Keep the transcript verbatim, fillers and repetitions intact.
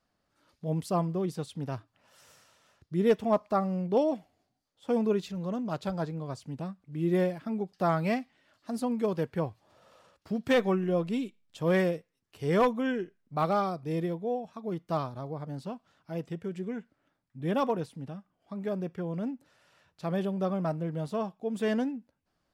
몸싸움도 있었습니다. 미래통합당도 소용돌이 치는 거는 마찬가지인 것 같습니다. 미래한국당의 한성교 대표, 부패 권력이 저의 개혁을 막아내려고 하고 있다라고 하면서 아예 대표직을 내놔버렸습니다. 황교안 대표는 자매정당을 만들면서 꼼수에는